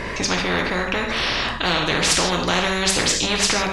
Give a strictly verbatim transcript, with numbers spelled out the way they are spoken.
He's my favorite character. Um, there are stolen letters, there's eavesdropping.